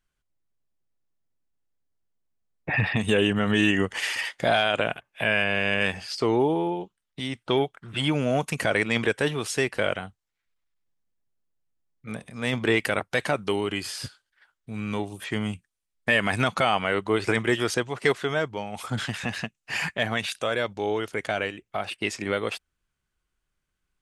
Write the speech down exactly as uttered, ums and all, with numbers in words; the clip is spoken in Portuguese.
E aí, meu amigo? Cara, é, estou e tô vi um ontem, cara, e lembrei até de você, cara. Le- Lembrei, cara, Pecadores, um novo filme. É, mas não, calma, eu gosto, lembrei de você porque o filme é bom. É uma história boa. Eu falei, cara, ele, acho que esse ele vai gostar.